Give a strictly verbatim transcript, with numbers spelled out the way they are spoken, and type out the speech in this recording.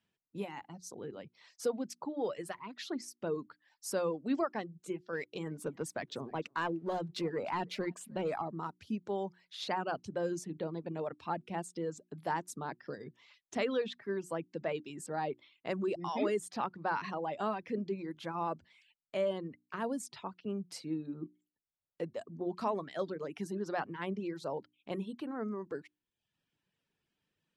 Yeah, absolutely. So what's cool is I actually spoke so we work on different ends of the spectrum. Like, I love geriatrics. They are my people. Shout out to those who don't even know what a podcast is. That's my crew. Taylor's crew is like the babies, right? And we Mhm. always talk about how like, "Oh, I couldn't do your job." And I was talking to, uh, the we'll call him elderly because he was about ninety years old, and he can remember